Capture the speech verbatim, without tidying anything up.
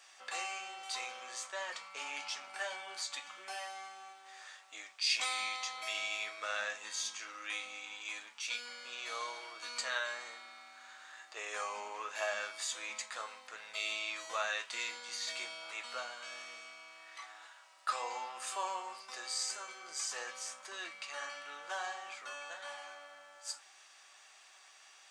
Paintings that age impels to grin. You cheat me, my history, you cheat me all the time. They all have sweet company, why did you skip me by? Call forth the sunsets, the candlelight romance.